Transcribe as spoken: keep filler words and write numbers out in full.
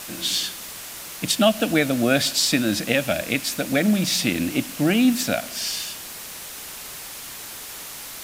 It's not that we're the worst sinners ever. It's that when we sin, it grieves us.